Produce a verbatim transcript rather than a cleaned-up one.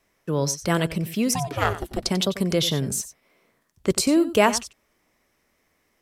down a confusing path of potential conditions. The two guest